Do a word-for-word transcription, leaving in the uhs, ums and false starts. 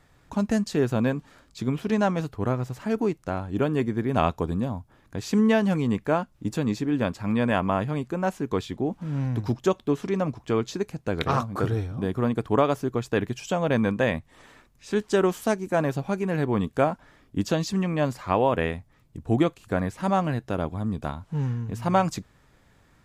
컨텐츠에서는 지금 수리남에서 돌아가서 살고 있다. 이런 얘기들이 나왔거든요. 그러니까 십 년형이니까 이천이십일 년 작년에 아마 형이 끝났을 것이고 음. 또 국적도 수리남 국적을 취득했다 그래요. 아, 그러니까, 그래요? 네, 그러니까 돌아갔을 것이다 이렇게 추정을 했는데 실제로 수사기관에서 확인을 해보니까 이천십육 년 사월에 복역기간에 사망을 했다라고 합니다. 음. 사망 직